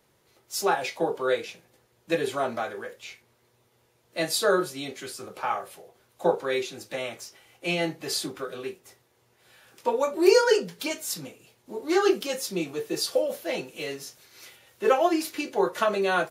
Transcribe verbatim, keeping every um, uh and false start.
slash corporation that is run by the rich and serves the interests of the powerful, corporations, banks, and the super elite. But what really gets me, what really gets me with this whole thing is that all these people are coming out